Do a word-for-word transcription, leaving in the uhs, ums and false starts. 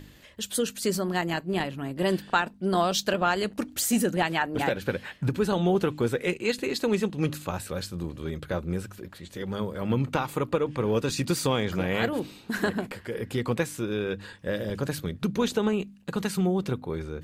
As pessoas precisam de ganhar dinheiro, não é? Grande parte de nós trabalha porque precisa de ganhar dinheiro. Mas espera, espera. Depois há uma outra coisa. Este, este é um exemplo muito fácil, este do, do empregado de mesa, que isto é uma, é uma metáfora para, para outras situações, não é? Claro. Que, que, que acontece, uh, acontece muito. Depois também acontece uma outra coisa.